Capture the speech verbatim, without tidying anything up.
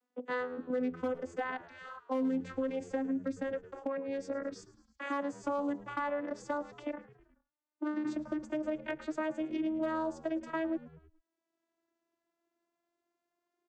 And let me quote that only twenty-seven percent of porn users had a solid pattern of self-care, which includes things like exercising, eating well, spending time with